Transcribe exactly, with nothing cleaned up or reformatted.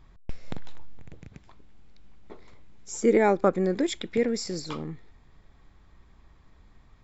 сериал папины дочки первый сезон